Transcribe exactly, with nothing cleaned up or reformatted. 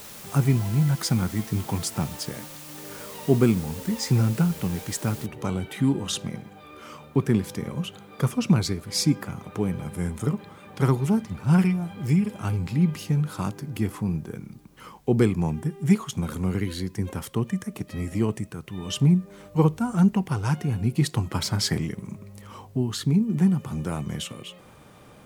αδειμονεί να ξαναδεί την Κωνσταντσε. Ο Μπελμόντε συναντά τον επιστάτη του παλατιού Οσμίν. Ο τελευταίος, καθώς μαζεύει σίκα από ένα δένδρο, τραγουδά την άρια «Wir ein Liebchen hat gefunden». Ο Μπελμόντε, δίχως να γνωρίζει την ταυτότητα και την ιδιότητα του Οσμίν, ρωτά αν το παλάτι ανήκει στον Πασά Σέλιμ. Ο Οσμίν δεν απαντά αμέσως.